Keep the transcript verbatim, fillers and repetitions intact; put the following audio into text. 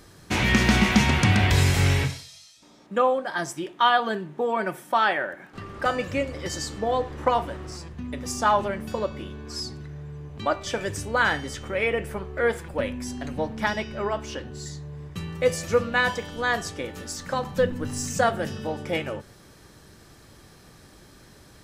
Known as the Island Born of Fire, Camiguin is a small province in the southern Philippines. Much of its land is created from earthquakes and volcanic eruptions. Its dramatic landscape is sculpted with seven volcanoes.